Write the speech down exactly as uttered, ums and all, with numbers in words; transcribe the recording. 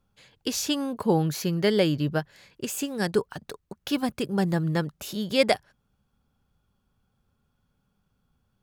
ꯏꯁꯤꯡ ꯈꯣꯡꯁꯤꯡꯗ ꯂꯩꯔꯤꯕ ꯏꯁꯤꯡ ꯑꯗꯨ ꯑꯗꯨꯛꯀꯤ ꯃꯇꯤꯛ ꯃꯅꯝ ꯅꯝꯊꯤꯒꯦꯗ